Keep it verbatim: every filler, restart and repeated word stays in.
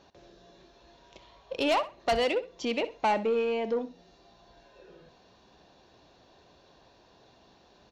Я подарю тебе победу.